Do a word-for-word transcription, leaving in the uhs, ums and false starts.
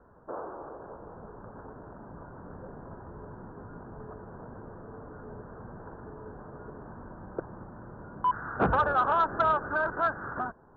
Spotted a hostile sniper.